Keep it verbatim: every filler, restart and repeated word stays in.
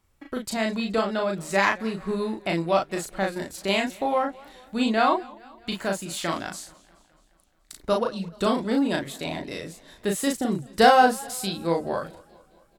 pretend we don't know exactly who and what this president stands for. We know because he's shown us. But what you don't really understand is the system does see your worth.